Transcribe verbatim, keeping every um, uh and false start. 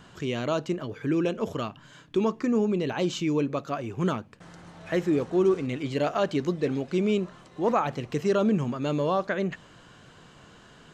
خيارات أو حلولا أخرى تمكنه من العيش والبقاء هناك، حيث يقول إن الإجراءات ضد المقيمين وضعت الكثير منهم أمام واقع